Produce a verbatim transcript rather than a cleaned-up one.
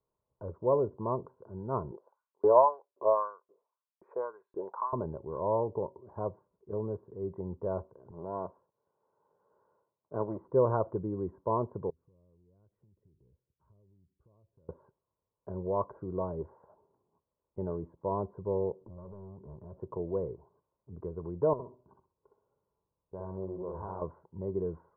as well as monks and nuns. We all are share this in common, that we're all go- have illness, aging, death, and loss. And we still have to be responsible for our reaction to this, how we process and walk through life in a responsible, loving, and ethical way. Because if we don't, then we will have negative